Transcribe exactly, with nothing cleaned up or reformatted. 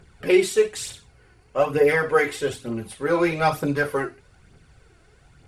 Basics of the air brake system. It's really nothing different